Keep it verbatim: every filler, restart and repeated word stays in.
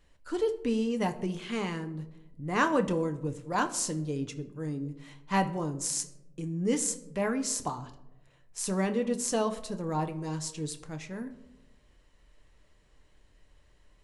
Could it be that the hand, now adorned with Ralph's engagement ring, had once, in this very spot, surrendered itself to the riding master's pressure?